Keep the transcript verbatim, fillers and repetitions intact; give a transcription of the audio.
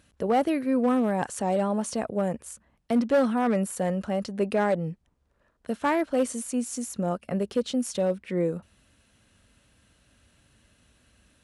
The weather grew warmer outside almost at once, and Bill Harmon's son planted the garden. The fireplaces ceased to smoke, and the kitchen stove drew.